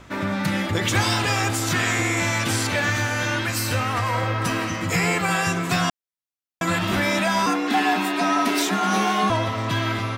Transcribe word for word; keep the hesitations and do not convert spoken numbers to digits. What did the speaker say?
The crowded streets scare me so, even though I repeat I've lost control.